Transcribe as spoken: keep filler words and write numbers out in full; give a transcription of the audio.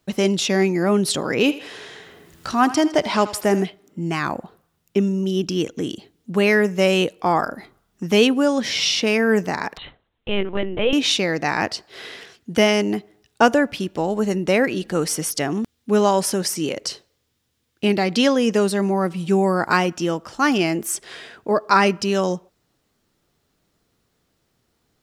within sharing your own story, content that helps them now, immediately, where they are. They will share that. And when they share that, then other people within their ecosystem will also see it. And ideally, those are more of your ideal clients or ideal